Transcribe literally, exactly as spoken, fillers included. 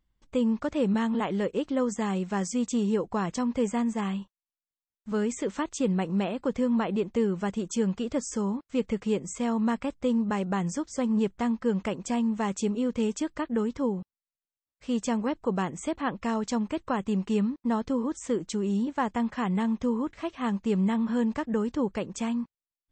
Tinh có thể mang lại lợi ích lâu dài và duy trì hiệu quả trong thời gian dài. Với sự phát triển mạnh mẽ của thương mại điện tử và thị trường kỹ thuật số, việc thực hiện ét e o marketing bài bản giúp doanh nghiệp tăng cường cạnh tranh và chiếm ưu thế trước các đối thủ. Khi trang web của bạn xếp hạng cao trong kết quả tìm kiếm, nó thu hút sự chú ý và tăng khả năng thu hút khách hàng tiềm năng hơn các đối thủ cạnh tranh.